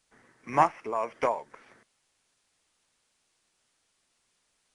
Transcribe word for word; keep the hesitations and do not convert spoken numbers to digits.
Must love dogs.